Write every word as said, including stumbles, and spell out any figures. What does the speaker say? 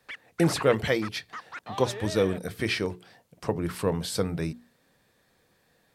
Instagram page, Gospel Zone Official, probably from Sunday.